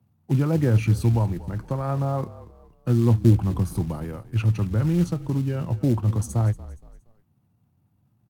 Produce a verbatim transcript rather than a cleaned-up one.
ugye a legelső szoba, amit megtalálnál, ez a póknak a szobája. És ha csak bemész, akkor ugye a póknak a száj